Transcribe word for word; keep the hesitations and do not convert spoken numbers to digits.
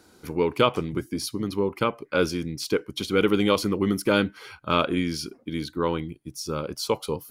for World Cup, and with this Women's World Cup, as in step with just about everything else in the women's game, uh, it is it is growing its uh, its socks off.